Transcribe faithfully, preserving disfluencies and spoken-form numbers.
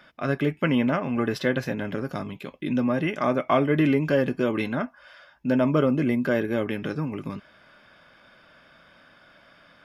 அதை கிளிக் பண்ணிங்கன்னா உங்களுடைய ஸ்டேட்டஸ் என்னன்றது காமிக்கும். இந்த மாதிரி அது ஆல்ரெடி லிங்க் ஆகிருக்கு அப்படின்னா இந்த நம்பர் வந்து லிங்க் ஆகிருக்கு அப்படின்றது உங்களுக்கு வந்து